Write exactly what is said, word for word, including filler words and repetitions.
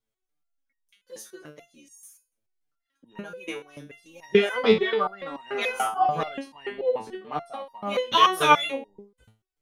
Just because I think he's. I know he didn't win, but he had. Yeah, I mean, Dan Marino. Yes. I'll try to explain what was in my top five. Yeah, I'm sorry.